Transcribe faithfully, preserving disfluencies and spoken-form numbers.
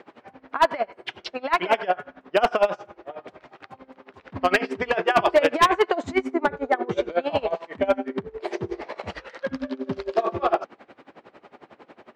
Άντε, φυλάκια. Γεια σας. Τον έχεις στείλει αδιάβαστο, έτσι. Ταιριάζει το σύστημα και για μουσική.